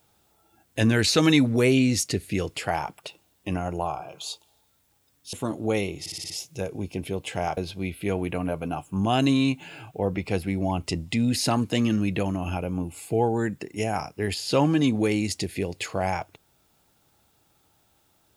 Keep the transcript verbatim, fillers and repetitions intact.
And there are so many ways to feel trapped in our lives. Different ways that we can feel trapped, as we feel we don't have enough money, or because we want to do something and we don't know how to move forward. Yeah, there's so many ways to feel trapped.